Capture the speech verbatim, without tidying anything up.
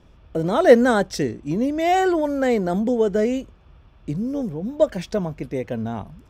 அதனால் என்ன ஆச்சு, இனிமேல் உன்னை நம்புவதை இன்னும் ரொம்ப கஷ்டமாக்கிட்டே கண்ணா